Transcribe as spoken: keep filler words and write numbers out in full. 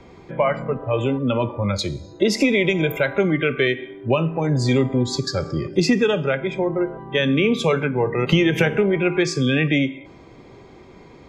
Parts पर thousand नमक होना चाहिए। इसकी रीडिंग रिफ्रैक्टोमीटर पे one point zero two six आती है। इसी तरह ब्रैकिश वाटर या नीम सॉल्टेड वाटर की रिफ्रैक्टोमीटर पे सैलिनिटी